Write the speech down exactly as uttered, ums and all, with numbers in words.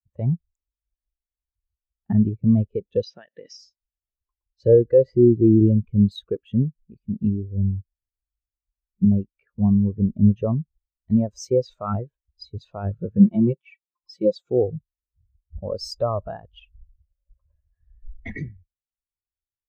thing, and you can make it just like this. So go to the link in the description. You can even make one with an image on, and you have C S five, C S five with an image, C S four, or a star badge.